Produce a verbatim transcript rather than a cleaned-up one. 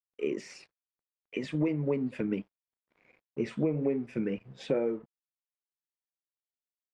it's it's win-win for me. It's win-win for me. So